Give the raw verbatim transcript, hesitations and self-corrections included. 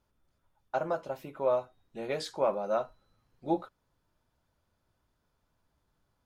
Arma-trafikoa legezkoa bada, guk